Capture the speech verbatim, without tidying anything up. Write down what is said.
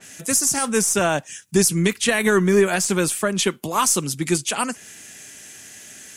This is how this uh, this Mick Jagger Emilio Estevez friendship blossoms, because Jonathan